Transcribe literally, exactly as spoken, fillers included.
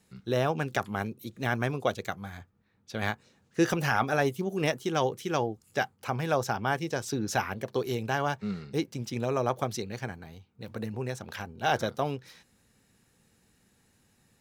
แล้วมันกลับมาอีกนานไหมมันกว่าจะกลับมาใช่ไหมฮะคือคำถามอะไรที่พวกนี้ที่เราที่เราจะทำให้เราสามารถที่จะสื่อสารกับตัวเองได้ว่าเฮ้ยจริงๆแล้วเรารับความเสี่ยงได้ขนาดไหนเนี่ยประเด็นพวกนี้สำคัญแล้วอาจจะต้อง